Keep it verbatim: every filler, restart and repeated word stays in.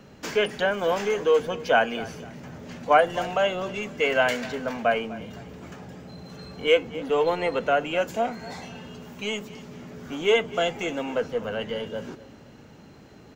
के टर्न होंगे दो सौ चालीस। कॉइल लंबाई होगी तेरह इंच लंबाई में। एक लोगों ने बता दिया था कि ये पैंतीस नंबर से भरा जाएगा।